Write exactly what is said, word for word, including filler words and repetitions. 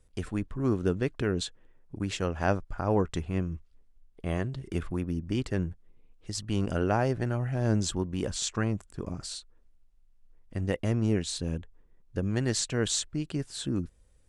If we prove the victors, we shall have power to him. And if we be beaten, his being alive in our hands will be a strength to us." And the Emir said, "The minister speaketh sooth.